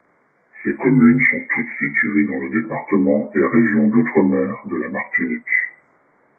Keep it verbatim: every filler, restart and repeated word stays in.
Ces communes sont toutes situées dans le département et région d'outre-mer de la Martinique.